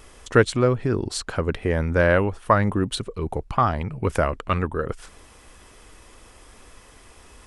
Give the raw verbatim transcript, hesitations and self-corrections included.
stretched low hills covered here and there with fine groups of oak or pine without undergrowth.